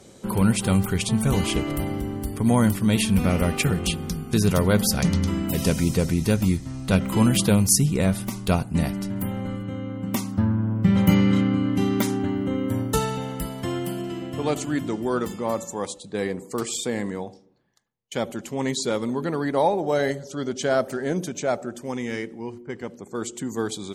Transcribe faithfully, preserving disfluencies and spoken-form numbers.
Cornerstone Christian Fellowship. For more information about our church, visit our website at w w w dot cornerstone c f dot net. Well, let's read the Word of God for us today in First Samuel chapter twenty-seven. We're going to read all the way through the chapter into chapter twenty-eight. We'll pick up the first two verses of